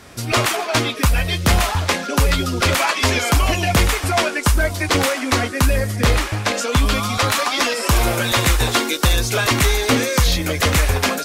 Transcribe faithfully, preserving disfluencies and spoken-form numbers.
No follow me, cause I did the way you move your body, girl. And everything's always expected, the way you like it left it. So you think you don't take it. She can dance like this. She make a man wanna